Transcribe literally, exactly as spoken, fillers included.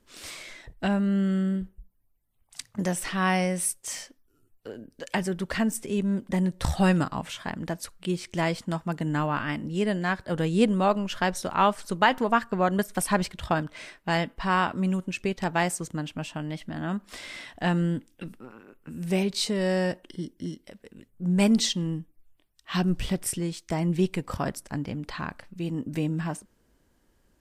Ähm, das heißt, also du kannst eben deine Träume aufschreiben. Dazu gehe ich gleich nochmal genauer ein. Jede Nacht oder jeden Morgen schreibst du auf, sobald du wach geworden bist, was habe ich geträumt? Weil ein paar Minuten später weißt du es manchmal schon nicht mehr. Ne? Ähm, welche Menschen haben plötzlich deinen Weg gekreuzt an dem Tag? Wen, wem hast